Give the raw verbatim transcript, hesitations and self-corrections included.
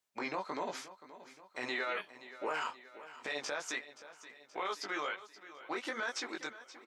we knock them off. And you go, wow, fantastic. What else do we learn? We can match it with the